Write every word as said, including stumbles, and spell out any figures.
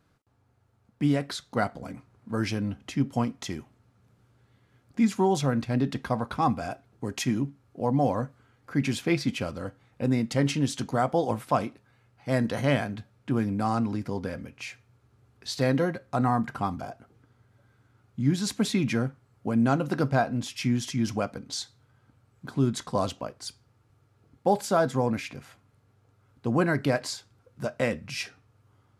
B X Grappling, version two point two. These rules are intended to cover combat where two, or more, creatures face each other and the intention is to grapple or fight hand-to-hand, doing non-lethal damage. Standard unarmed combat. Use this procedure when none of the combatants choose to use weapons. Includes claws bites. Both sides roll initiative. The winner gets the edge.